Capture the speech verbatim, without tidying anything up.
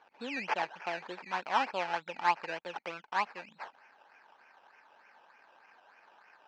Human sacrifices might also have been offered at this burnt offering.